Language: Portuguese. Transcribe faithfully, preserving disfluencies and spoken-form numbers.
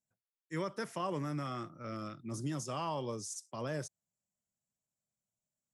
eu até falo, né, na, uh, nas minhas aulas, palestras,